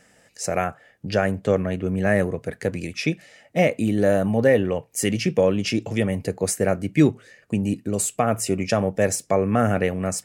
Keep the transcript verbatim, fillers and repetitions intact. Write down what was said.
sarà già intorno ai duemila euro per capirci, e il modello sedici pollici ovviamente costerà di più, quindi lo spazio diciamo per spalmare una